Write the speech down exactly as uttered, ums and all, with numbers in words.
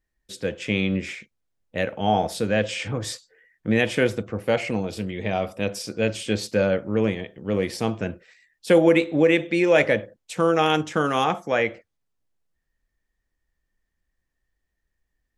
to change at all. So that shows, I mean, that shows the professionalism you have. That's, that's just uh, really, really something. So would it, would it be like a turn on, turn off? Like,